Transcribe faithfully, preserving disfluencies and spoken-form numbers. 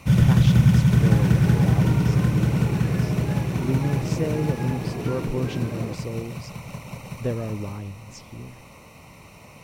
passions for their lives. We may say of an obscure portion of our souls, there are lions here.